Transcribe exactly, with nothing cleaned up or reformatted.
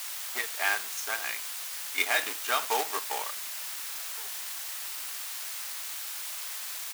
hit and sank. He had to jump overboard.